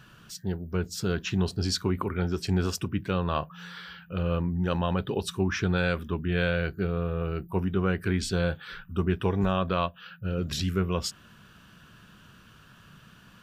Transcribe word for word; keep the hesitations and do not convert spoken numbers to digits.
vlastně vůbec činnost neziskových organizací nezastupitelná. Máme to odzkoušené v době covidové krize, v době tornáda, dříve vlastně